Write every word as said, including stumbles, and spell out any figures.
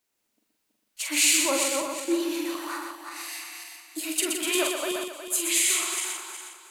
这是我的命运的话，也就只有我接受了。